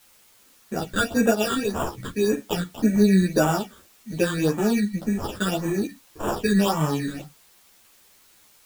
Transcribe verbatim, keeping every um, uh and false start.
La cathédrale est située à Sigüenza, dans le Val di Scavi, à Sémarang.